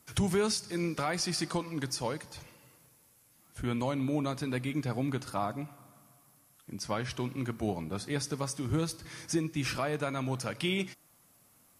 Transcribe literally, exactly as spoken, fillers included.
Du wirst in dreißig Sekunden gezeugt, für neun Monate in der Gegend herumgetragen, in zwei Stunden geboren. Das Erste, was du hörst, sind die Schreie deiner Mutter. Geh